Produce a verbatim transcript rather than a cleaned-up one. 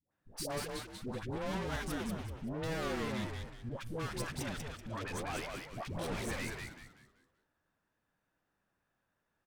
Start with your answers. Narrating. First attempt. What is life? Poisoning.